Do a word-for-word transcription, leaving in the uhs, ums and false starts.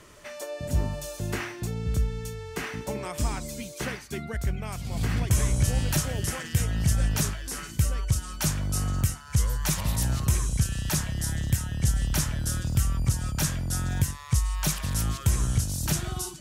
On a high-speed chase, they recognize my plate. Only for one eighty-seven and three six.